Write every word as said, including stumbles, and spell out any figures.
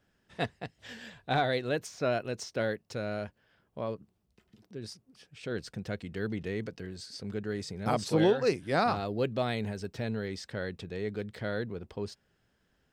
All right, let's uh, let's start. Uh, well, there's sure it's Kentucky Derby Day, but there's some good racing elsewhere. Absolutely, yeah. Uh, Woodbine has a ten race card today, a good card with a post